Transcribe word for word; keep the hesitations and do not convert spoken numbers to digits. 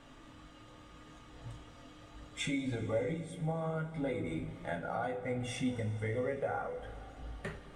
She's a very smart lady and I think she can figure it out.